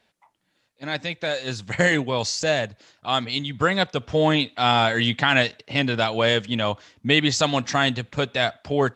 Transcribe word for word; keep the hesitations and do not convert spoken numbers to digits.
And I think that is very well said. Um, and you bring up the point, uh, or you kind of hinted that way of, you know, maybe someone trying to put that poor